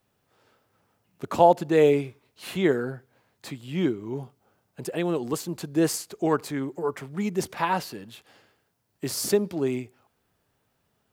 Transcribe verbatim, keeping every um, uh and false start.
The call today here to you and to anyone that will listen to this or to, or to read this passage is simply